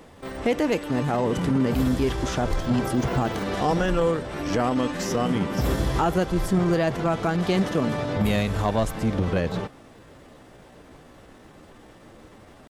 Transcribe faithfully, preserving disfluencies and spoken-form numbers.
Հետևեք մեր հաղորդումներին երկուշաբթիից ուրբաթ ամեն օր ժամը քսանից Ազատություն լրատվական կենտրոն, միայն հավաստի լուրեր։